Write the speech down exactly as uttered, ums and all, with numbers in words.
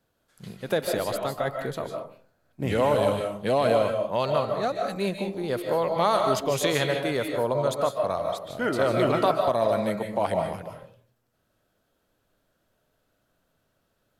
Ja Tepsiä vastaan kaikki on salaa. Niin. Joo, joo, joo, joo, joo, on, on. Ja niin kuin I F K, mä uskon siihen, että I F K on myös Tapparaa vastaan. Kyllä, se on kyllä. Niin Tapparalle niin kuin pahin mahdollinen.